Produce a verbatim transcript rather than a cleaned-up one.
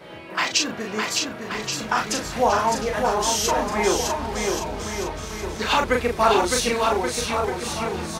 I actually believed you. She acted poor around me and I was so real. The heartbreaking part was you.